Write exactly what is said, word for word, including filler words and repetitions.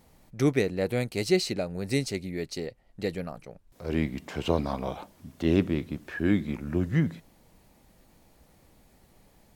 두베 레던 개제시랑 원진 제기 외제 내주나죠. 어리기 최소나라 대백이 표기 로유기